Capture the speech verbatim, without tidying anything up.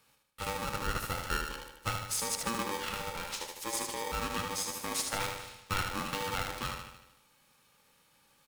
physical, physical,